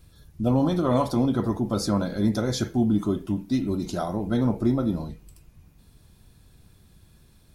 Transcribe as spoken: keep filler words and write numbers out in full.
Dal momento che la nostra unica preoccupazione è l'interesse pubblico e tutti, lo dichiaro, vengono prima di noi.